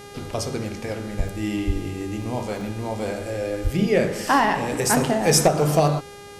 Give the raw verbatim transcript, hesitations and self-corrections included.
passatemi il termine, di, di nuove, di nuove eh, vie, ah, eh, è, sta, è stato fatto